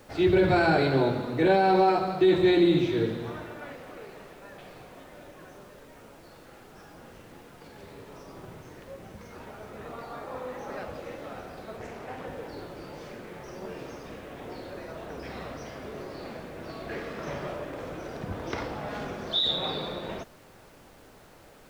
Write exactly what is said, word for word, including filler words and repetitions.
Si preparino Grava De Felice.